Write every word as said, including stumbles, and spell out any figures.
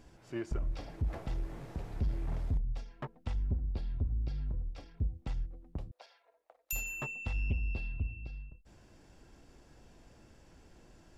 See you soon.